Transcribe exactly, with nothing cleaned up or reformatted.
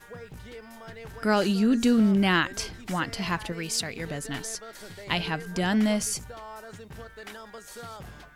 Girl, you do not want to have to restart your business. I have done this